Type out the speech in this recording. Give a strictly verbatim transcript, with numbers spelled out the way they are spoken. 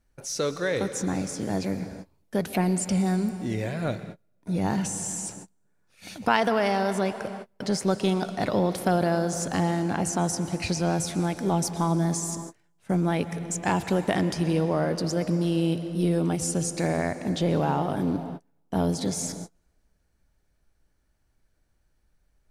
That's so great. That's nice. You guys are good friends to him? Yeah. Yes. By the way, I was like just looking at old photos and I saw some pictures of us from like Las Palmas from like after like the M T V Awards. It was like me, you, my sister, and JWoww, and that was just